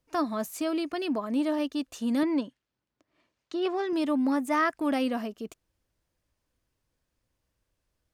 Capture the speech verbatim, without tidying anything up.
त हँस्यौली पनि भनिरहेकी थिइनन् नि, केवल मेरो मजाक उडाइरहेकी थिइन्।